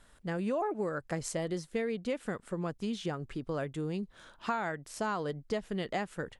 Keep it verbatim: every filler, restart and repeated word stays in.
Now, your work, I said, is very different from what these young people are doing. Hard, solid, definite effort.